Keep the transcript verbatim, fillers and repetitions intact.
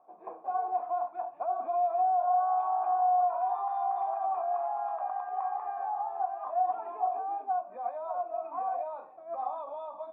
يا عيال يا عيال بها وافق